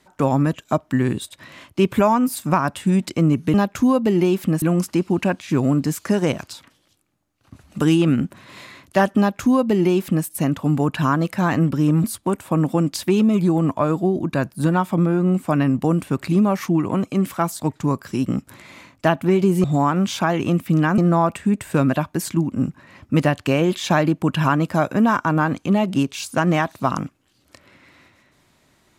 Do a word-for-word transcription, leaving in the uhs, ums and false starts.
damit oplöst. Die Plans ward hüt in die Naturbelebnisdeputation diskuriert. Bremen. Das Naturbelebniszentrum Botanica in Bremen wird von rund zwei Millionen Euro und das Sündervermögen von den Bund für Klimaschul und Infrastruktur kriegen. Dat will die Horn schall in Finanz in Nordhüt Vormittag besluten. Mit dat Geld schall die Botanica inner anderen energetisch saniert waren.